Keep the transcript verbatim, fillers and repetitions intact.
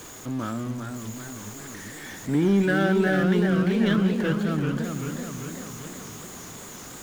నీలాల నింగి అంత చంద్ర